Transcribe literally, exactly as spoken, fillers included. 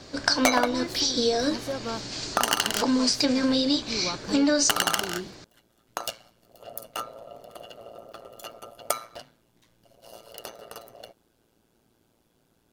Come down up here. For most of you maybe. Windows.